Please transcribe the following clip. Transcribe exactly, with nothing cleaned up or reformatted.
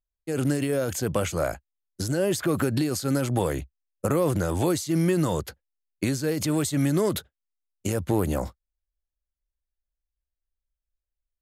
Нервная реакция пошла. Знаешь, сколько длился наш бой? Ровно восемь минут. И за эти восемь минут я понял.